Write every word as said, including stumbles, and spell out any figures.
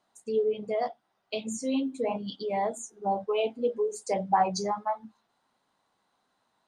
during the ensuing twenty years were greatly boosted by German